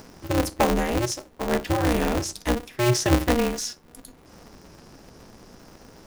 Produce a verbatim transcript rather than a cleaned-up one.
includes ballets, oratorios, and three symphonies.